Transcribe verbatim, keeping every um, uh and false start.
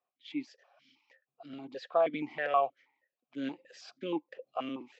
she's uh, describing how the scope of